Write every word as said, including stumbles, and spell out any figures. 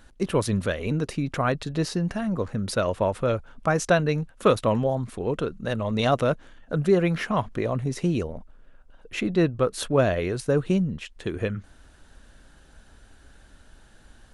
It was in vain that he tried to disentangle himself of her by standing first on one foot, then on the other, and veering sharply on his heel. She did but sway as though hinged to him.